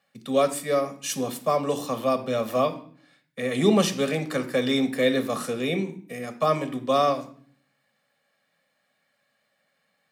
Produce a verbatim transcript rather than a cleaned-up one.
סיטואציה שהוא אף פעם לא חווה בעבר. היו משברים כלכליים כאלה ואחרים, הפעם מדובר